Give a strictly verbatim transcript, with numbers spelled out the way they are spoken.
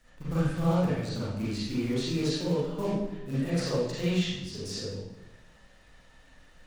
"My father has not these fears. He is full of hope and exaltation," said Sybil.